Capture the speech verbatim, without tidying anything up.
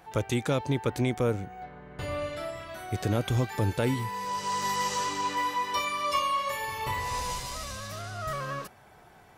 पति का अपनी पत्नी पर इतना तो हक बनता ही है।